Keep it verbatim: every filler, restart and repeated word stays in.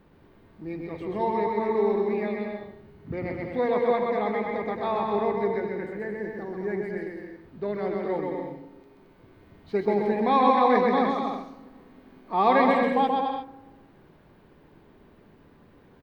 Mientras su noble pueblo dormía, Venezuela fue arteramente atacada por orden del presidente estadounidense Donald Trump. Se confirmaba una vez más, ahora en su